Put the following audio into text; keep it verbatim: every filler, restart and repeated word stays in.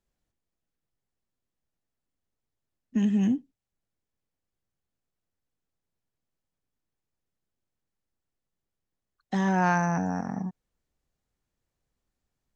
Uhum. Ah,